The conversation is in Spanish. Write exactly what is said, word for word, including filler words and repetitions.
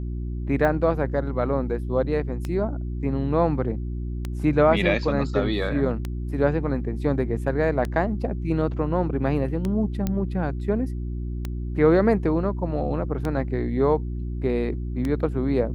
tirando a sacar el balón de su área defensiva, tiene un nombre. Si lo Mira, hacen eso con la no sabía, ¿eh? intención, si lo hacen con la intención de que salga de la cancha, tiene otro nombre. Imagínate muchas, muchas acciones que obviamente uno como una persona que vivió, que vivió toda su vida